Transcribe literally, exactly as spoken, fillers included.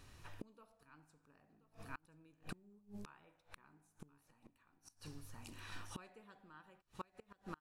Und auch dran zu bleiben, damit du bald ganz du sein kannst. Du sein. Heute hat Marek, heute hat Marek